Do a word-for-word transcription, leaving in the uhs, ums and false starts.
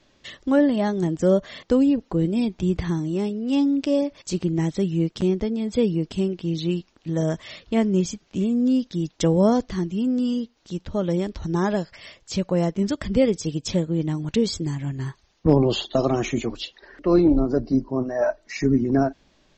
我俩按照都有国内地堂呀，应该这个拿着月看，但人在月看给日了，呀那些店里给做，堂店里给拖了，呀拖拿了，结果呀，定做肯定的这个结果呢，我就是拿着呢。罗罗斯大概上需求去，都有那在地方呢，需要呢。